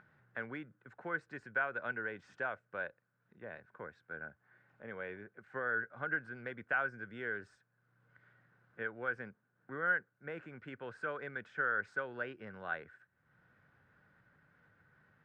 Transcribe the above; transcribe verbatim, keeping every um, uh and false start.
And we, of course, disavow the underage stuff, but, yeah, of course. But uh, anyway, for hundreds and maybe thousands of years, it wasn't, we weren't making people so immature so late in life.